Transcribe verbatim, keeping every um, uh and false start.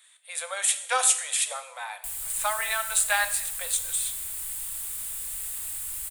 He's a most industrious young man, who thoroughly understands his business.